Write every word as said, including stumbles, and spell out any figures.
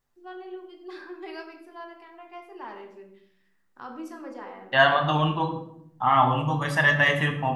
वाले लोग इतना मेगापिक्सल वाला कैमरा कैसे ला रहे हैं फिर? अभी समझ आया यार मेरे को। मतलब उनको, हाँ उनको कैसा रहता है फिर